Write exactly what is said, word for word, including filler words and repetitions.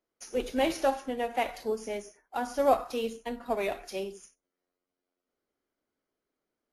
which most often affect horses are Sauroptes and Coreoptes.